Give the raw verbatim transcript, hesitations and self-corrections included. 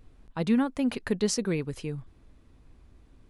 I do not think it could disagree with you.